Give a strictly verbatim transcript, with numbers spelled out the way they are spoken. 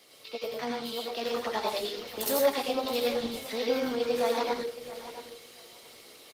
かなり火をつけることができ、水をかけても消えずに水分を入れてく間だ。